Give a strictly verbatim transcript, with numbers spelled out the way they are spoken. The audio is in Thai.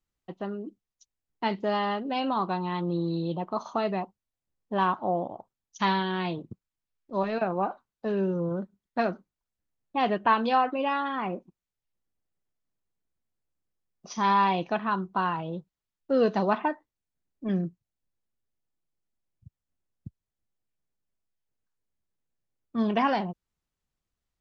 อาจจะอาจจะไม่เหมาะกับงานนี้แล้วก็ค่อยแบบลาออกใช่โอ้ยแบบว่าเออแบบอาจจะตามยอดไม่ได้ใช่ก็ทำไปเออแต่ว่าถ้าอืมอืมได้เท่าไหร่นะ